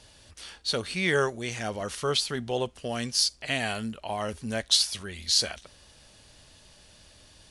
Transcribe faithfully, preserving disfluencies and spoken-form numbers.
So here we have our first three bullet points and our next three set.